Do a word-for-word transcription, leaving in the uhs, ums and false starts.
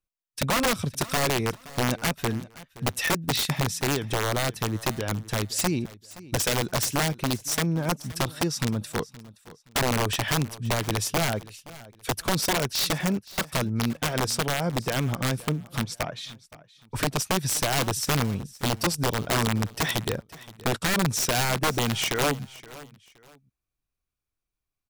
تقول آخر التقارير أن أبل بتحد الشحن السريع بجوالاتها اللي تدعم تايب سي بس على الأسلاك اللي تصنعت بترخيص المدفوع. أما لو شحنت باقي الأسلاك فتكون سرعة الشحن أقل من أعلى سرعة بدعمها آيفون خمسة عشر. وفي تصنيف السعادة السنوي اللي تصدر الأمم المتحدة يقارن السعادة بين الشعوب